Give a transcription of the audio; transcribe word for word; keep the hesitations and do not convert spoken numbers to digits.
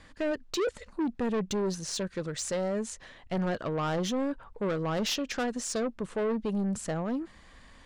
Now, do you think we'd better do as the circular says and let Elijah or Elisha try the soap before we begin selling?